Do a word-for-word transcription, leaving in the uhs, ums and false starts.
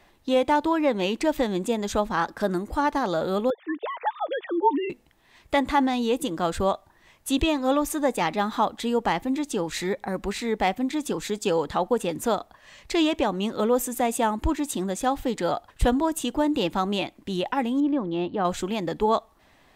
也大多认为这份文件的说法可能夸大了俄罗斯假账号的成功率。但他们也警告说，即便俄罗斯的假账号只有百分之九十，而不是百分之九十九逃过检测，这也表明俄罗斯在向不知情的消费者传播其观点方面比二零一六年要熟练得多。